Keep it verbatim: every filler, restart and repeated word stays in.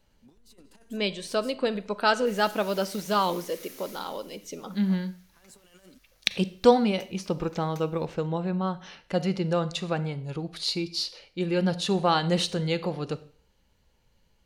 međusobni, kojim bi pokazali zapravo da su zauzeti pod navodnicima. Mm-hmm. I to mi je isto brutalno dobro u filmovima, kad vidim da on čuva njen rupčić ili ona čuva nešto njegovo dok